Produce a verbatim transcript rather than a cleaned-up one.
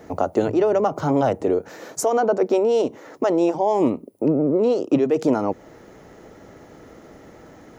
のかっていうのをいろいろまあ考えてる。そうなった時に、まあ、日本にいるべきなのか